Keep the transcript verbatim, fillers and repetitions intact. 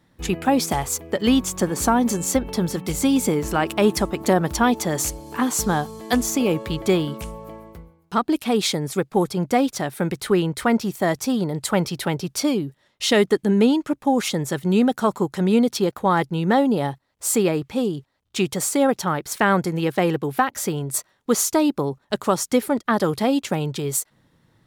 process that leads to the signs and symptoms of diseases like atopic dermatitis, asthma, and C O P D. Publications reporting data from between twenty thirteen and twenty twenty-two showed that the mean proportions of pneumococcal community-acquired pneumonia, C A P, due to serotypes found in the available vaccines was stable across different adult age ranges,